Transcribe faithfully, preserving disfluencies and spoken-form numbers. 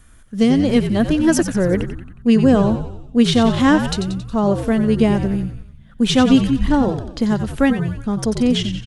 Then, if nothing has occurred, we will, we shall have to call a friendly gathering. We shall be compelled to have a friendly consultation.